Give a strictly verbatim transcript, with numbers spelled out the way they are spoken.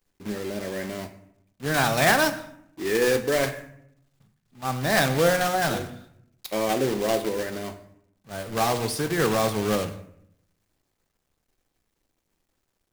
Near Atlanta right now. You're in Atlanta? Yeah, bruh. My man, where in Atlanta? Uh, I live in Roswell right now. Like Roswell City or Roswell Road?